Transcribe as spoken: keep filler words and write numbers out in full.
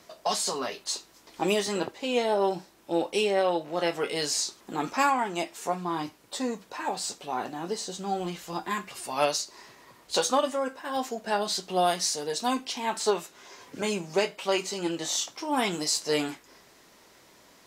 oscillate. I'm using the P L or E L, whatever it is, and I'm powering it from my tube power supply. Now this is normally for amplifiers, so it's not a very powerful power supply, so there's no chance of me red plating and destroying this thing.